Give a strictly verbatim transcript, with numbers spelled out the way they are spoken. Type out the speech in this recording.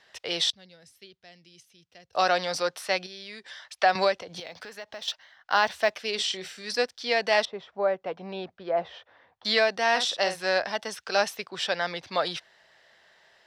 és nagyon szépen díszített, aranyozott szegélyű, aztán volt egy ilyen közepes árfekvésű fűzött kiadás, és volt egy népies kiadás, ez, ö, hát ez klasszikusan, amit ma is